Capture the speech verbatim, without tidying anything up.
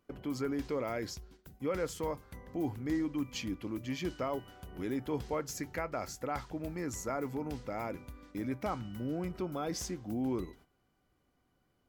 hábitos eleitorais. E olha só, por meio do título digital, o eleitor pode se cadastrar como mesário voluntário. Ele está muito mais seguro.